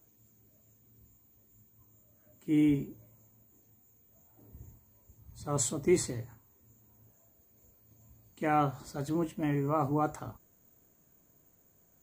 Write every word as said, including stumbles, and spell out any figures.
कि सरस्वती से क्या सचमुच में विवाह हुआ था।